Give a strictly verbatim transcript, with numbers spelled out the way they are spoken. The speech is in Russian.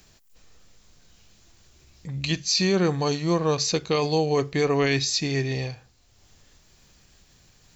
гетеры майора соколова первая серия